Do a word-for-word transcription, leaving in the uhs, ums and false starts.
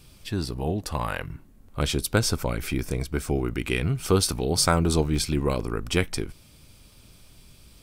of all time. I should specify a few things before we begin. First of all, sound is obviously rather objective.